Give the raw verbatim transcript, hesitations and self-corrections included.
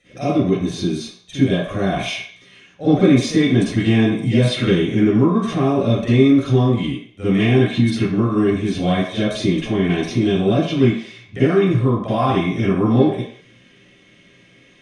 other witnesses to that crash. Opening statements began yesterday in the murder trial of Dane Kalungi, the man accused of murdering his wife Jepsy in twenty nineteen and allegedly burying her body in a remote